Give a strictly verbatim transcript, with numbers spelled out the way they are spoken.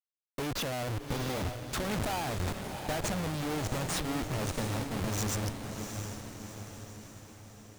H R, twenty-five. That's how many years that suite has been open business.